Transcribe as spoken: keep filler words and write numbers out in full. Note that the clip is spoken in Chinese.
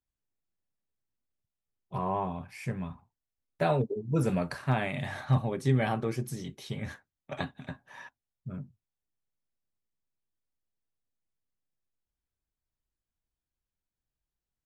哦，是吗？但我不怎么看耶，我基本上都是自己听。嗯，